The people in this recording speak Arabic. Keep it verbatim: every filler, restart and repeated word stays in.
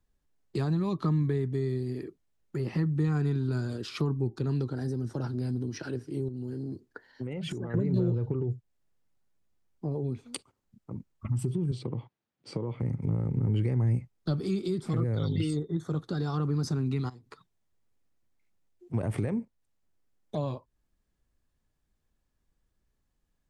يعني اللي هو كان بي بي بيحب يعني ال- الشرب والكلام ده، كان عايز يعمل فرح جامد ومش عارف ايه، والمهم ماشي، بس الحاجات وبعدين بقى ده ده كله اقول. ما حسيتوش الصراحة. الصراحة يعني ما ما- مش جاي معايا. طب ايه ايه اتفرجت حاجة مش عليه، ايه اتفرجت عليه عربي مثلا جه معاك؟ أفلام. اه.